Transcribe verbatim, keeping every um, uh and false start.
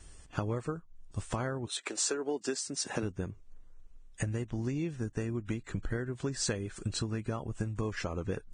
However, the fire was a considerable distance ahead of them, and they believed that they would be comparatively safe until they got within bowshot of it.